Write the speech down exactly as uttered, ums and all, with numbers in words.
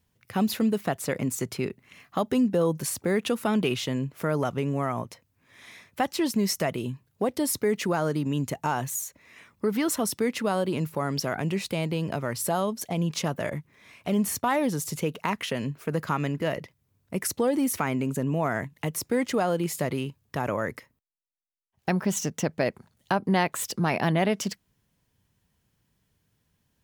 comes from the Fetzer Institute, helping build the spiritual foundation for a loving world. Fetzer's new study, What Does Spirituality Mean to Us?, reveals how spirituality informs our understanding of ourselves and each other, and inspires us to take action for the common good. Explore these findings and more at spirituality study dot org. I'm Krista Tippett. Up next, my unedited